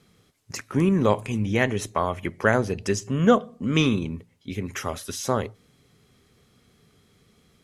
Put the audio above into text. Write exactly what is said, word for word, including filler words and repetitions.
The green lock in the address bar of your browser does not mean you can trust the site.